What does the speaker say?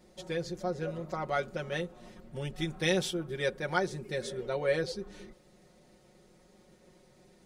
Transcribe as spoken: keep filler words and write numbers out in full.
Assistência e fazendo um trabalho também muito intenso, eu diria até mais intenso que da U E S,